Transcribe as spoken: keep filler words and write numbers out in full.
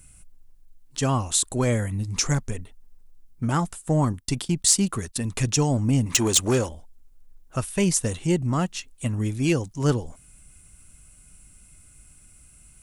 Jaw square and intrepid, mouth formed to keep secrets and cajole men to his will, a face that hid much and revealed little.